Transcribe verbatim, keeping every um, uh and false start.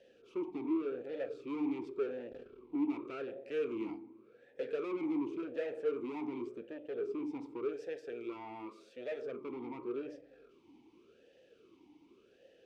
sostenido relaciones con una tal Elia. El cadáver de Lucía ya fue enviado al Instituto de Ciencias Forenses en la ciudad de San Pedro de Macorís